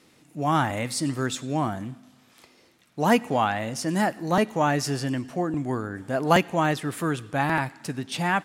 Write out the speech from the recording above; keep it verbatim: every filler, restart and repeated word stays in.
wives in verse one, likewise, and that likewise is an important word. That likewise refers back to the chapter